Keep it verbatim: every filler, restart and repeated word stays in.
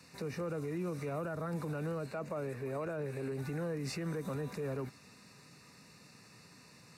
Yo ahora que digo que ahora arranca una nueva etapa desde ahora, desde el veintinueve de diciembre con este aeropuerto.